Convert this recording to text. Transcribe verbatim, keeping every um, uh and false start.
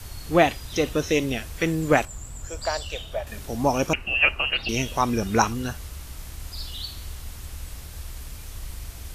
แวต เจ็ดเปอร์เซ็นต์ เนี่ยเป็นแวตคือการเก็บแวตเนี่ยผมบอกเลยเพราะนี่ความเหลื่อมล้ำนะ